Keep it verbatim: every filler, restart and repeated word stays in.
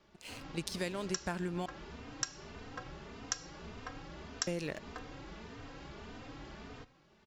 l'équivalent des parlements